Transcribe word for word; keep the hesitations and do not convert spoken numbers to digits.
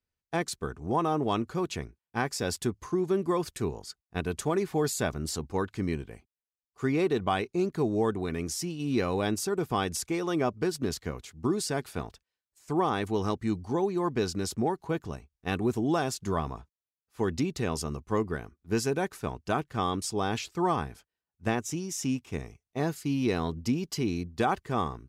Expert one-on-one coaching, access to proven growth tools, and a twenty-four seven support community. Created by Inc award-winning C E O and certified Scaling Up business coach Bruce Eckfeldt, Thrive will help you grow your business more quickly and with less drama. For details on the program, visit eckfeldt.com slash thrive. That's E-C-K-F-E-L-D-T dot com